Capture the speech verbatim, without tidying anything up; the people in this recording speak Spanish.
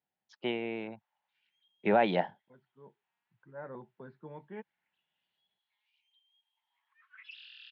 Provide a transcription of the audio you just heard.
Es que, que vaya. Pues co- claro, pues como que